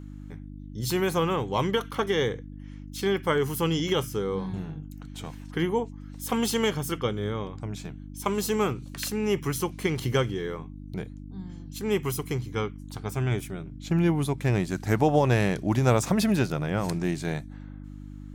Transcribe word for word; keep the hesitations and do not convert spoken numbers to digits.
이 심에서는 완벽하게 친일파의 후손이 이겼어요. 음, 그렇죠. 그리고 삼 심에 갔을 거 아니에요. 삼 심. 삼 심은 심리불속행 기각이에요. 네. 음. 심리불속행 기각 잠깐 설명해 주시면. 심리불속행은 이제 대법원의 우리나라 삼 심제잖아요. 근데 이제